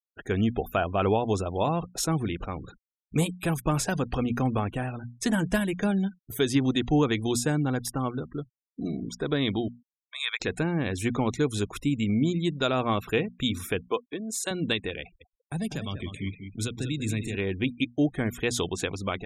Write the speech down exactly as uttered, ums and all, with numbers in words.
reconnu pour faire valoir vos avoirs sans vous les prendre. Mais quand vous pensez à votre premier compte bancaire, tu sais, dans le temps à l'école, là, vous faisiez vos dépôts avec vos scènes dans la petite enveloppe. Là. Mmh, c'était bien beau. Mais avec le temps, ce vieux compte-là vous a coûté des milliers de dollars en frais, puis vous ne faites pas une scène d'intérêt. Avec la Banque Q, vous obtenez des intérêts élevés et aucun frais sur vos services bancaires.